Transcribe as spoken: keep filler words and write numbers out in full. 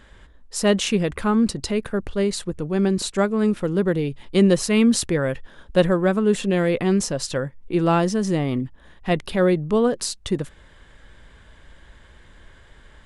said she had come to take her place with the women struggling for liberty in the same spirit that her revolutionary ancestor, Eliza Zane, had carried bullets to the